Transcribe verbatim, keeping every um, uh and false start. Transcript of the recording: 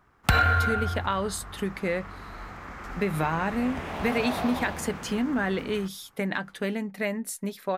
natürliche Ausdrücke bewahre, werde ich nicht akzeptieren, weil ich den aktuellen Trends nicht folge.